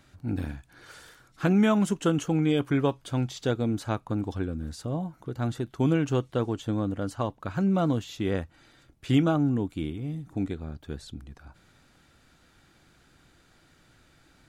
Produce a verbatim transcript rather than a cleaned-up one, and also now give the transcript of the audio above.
네. 한명숙 전 총리의 불법 정치자금 사건과 관련해서 그 당시에 돈을 줬다고 증언을 한 사업가 한만호 씨의 비망록이 공개가 되었습니다.